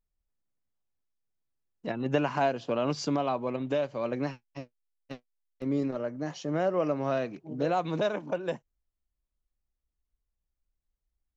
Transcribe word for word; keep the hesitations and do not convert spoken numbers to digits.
يعني ده لا حارس ولا نص ملعب ولا مدافع ولا جناح يمين ولا جناح شمال ولا مهاجم، بيلعب مدرب ولا إيه؟